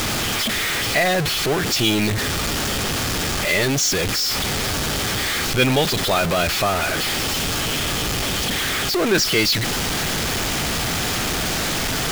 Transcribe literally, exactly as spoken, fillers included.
add fourteen and six, then multiply by five. So in this case, you